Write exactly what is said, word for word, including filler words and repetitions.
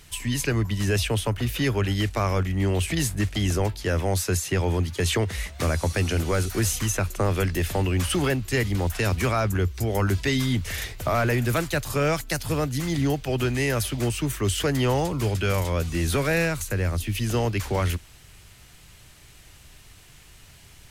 Suisse, la mobilisation s'amplifie, relayée par l'Union suisse des paysans qui avancent ses revendications. Dans la campagne genevoise aussi, certains veulent défendre une souveraineté alimentaire durable pour le pays. À la une de vingt-quatre heures, quatre-vingt-dix millions pour donner un second souffle aux soignants. Lourdeur des horaires, salaire insuffisant, découragement.